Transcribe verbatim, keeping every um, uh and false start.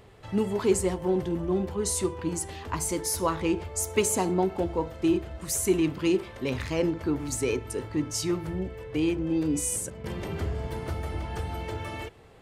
Nous vous réservons de nombreuses surprises à cette soirée spécialement concoctée pour célébrer les reines que vous êtes. Que Dieu vous bénisse.